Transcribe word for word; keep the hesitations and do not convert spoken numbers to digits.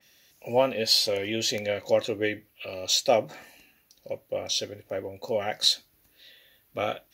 One is uh, using a quarter wave uh, stub of uh, seventy-five ohm coax, but